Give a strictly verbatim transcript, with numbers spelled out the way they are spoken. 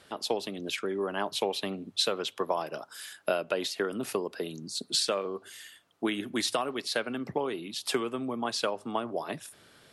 outsourcing industry. We're an outsourcing service provider uh, based here in the Philippines. So we we started with seven employees. Two of them were myself and my wife.